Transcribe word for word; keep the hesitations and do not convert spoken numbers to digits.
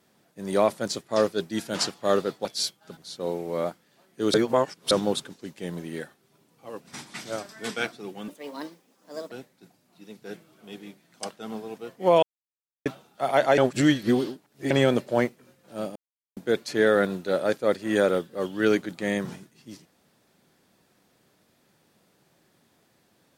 in the offensive part of it, defensive part of it. So uh, it was the most complete game of the year. Yeah. Going back to the one three one a little bit, do you think that maybe caught them a little bit? Well, it, I, I don't really any on the point uh, a bit here, and uh, I thought he had a, a really good game. He